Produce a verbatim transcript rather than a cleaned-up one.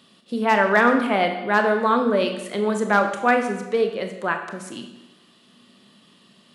He had a round head, rather long legs, and was about twice as big as Black Pussy.